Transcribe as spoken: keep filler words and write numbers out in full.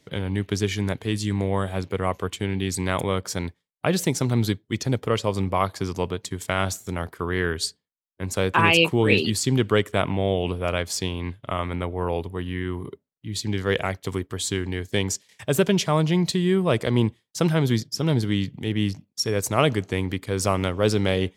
in a new position that pays you more, has better opportunities and outlooks. And I just think sometimes we, we tend to put ourselves in boxes a little bit too fast in our careers. And so I think I it's cool. You, you seem to break that mold that I've seen um, in the world where you you seem to very actively pursue new things. Has that been challenging to you? Like, I mean, sometimes we sometimes we maybe say that's not a good thing because on a resume,